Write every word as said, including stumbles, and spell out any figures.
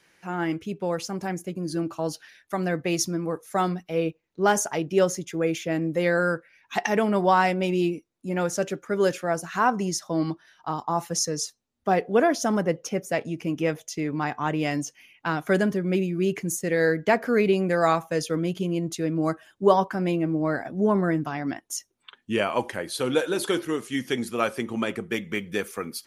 time. People are sometimes taking Zoom calls from their basement or from a less ideal situation. They're, I don't know why, maybe, you know, it's such a privilege for us to have these home uh, offices. But what are some of the tips that you can give to my audience uh, for them to maybe reconsider decorating their office or making it into a more welcoming and more warmer environment? Yeah. Okay. So let, let's go through a few things that I think will make a big, big difference.